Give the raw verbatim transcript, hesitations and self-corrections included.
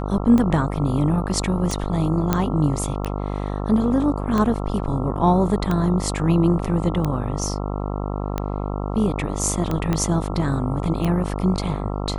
Up in the balcony, an orchestra was playing light music, and a little crowd of people were all the time streaming through the doors. Beatrice settled herself down with an air of content.